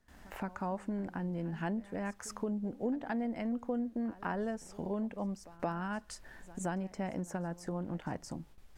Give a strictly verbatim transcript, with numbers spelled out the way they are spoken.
verkaufen an den Handwerkskunden und an den Endkunden alles rund ums Bad, Sanitärinstallation und Heizung.